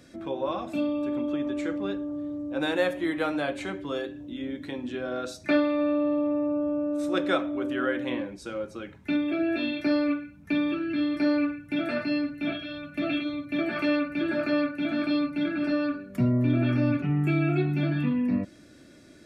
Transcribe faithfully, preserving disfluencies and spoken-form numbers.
pull off to complete the triplet. And then after you're done that triplet, you can just flick up with your right hand. So it's like...